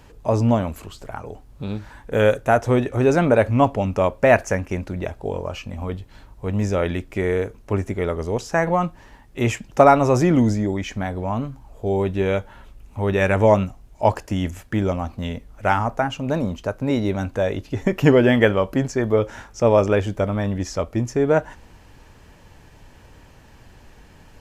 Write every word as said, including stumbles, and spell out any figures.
az nagyon frusztráló. Mm. Tehát, hogy, hogy az emberek naponta, percenként tudják olvasni, hogy, hogy mi zajlik politikailag az országban, és talán az az illúzió is megvan, hogy, hogy erre van aktív pillanatnyi ráhatásom, de nincs. Tehát négy évente így ki vagy engedve a pincéből, szavazz le, és utána menj vissza a pincébe.